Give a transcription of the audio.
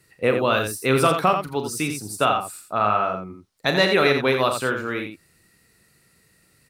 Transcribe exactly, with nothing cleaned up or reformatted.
it was it was uncomfortable to see some stuff. Um, and then, you know, he had weight loss surgery.